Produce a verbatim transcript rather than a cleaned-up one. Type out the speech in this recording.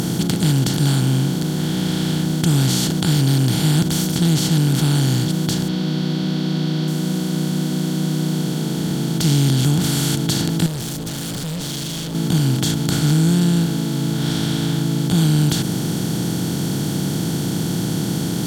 entlang durch einen herbstlichen Wald. Die Luft ist frisch und kühl und